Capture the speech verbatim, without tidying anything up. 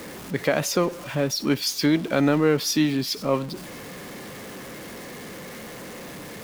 The castle has withstood a number of sieges of the